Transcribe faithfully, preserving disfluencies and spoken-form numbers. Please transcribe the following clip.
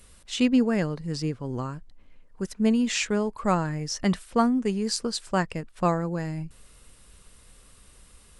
She bewailed his evil lot with many shrill cries, and flung the useless flacket far away.